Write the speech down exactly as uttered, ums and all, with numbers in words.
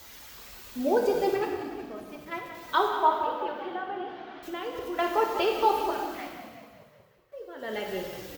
ମୁଁ ଯେତେବେଳେ ଏମିତି ବସିଥାଏ ଆଉ କଫି ପିଉଥିଲା ବେଳେ ଲାଇଟ୍ ଗୁଡ଼ାକ ଟେକ୍ ଅଫ୍ କରୁଥାଏ ଭଲ ଲାଗେ।